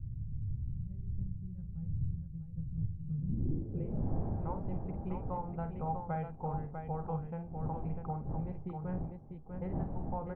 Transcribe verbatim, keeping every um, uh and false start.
Now simply click on the top right corner photo option or click on image sequence. Here is the two format